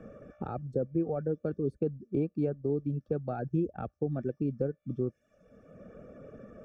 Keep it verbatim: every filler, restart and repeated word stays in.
आप जब भी ऑर्डर करते हो उसके एक या दो दिन के बाद ही आपको मतलब कि इधर जो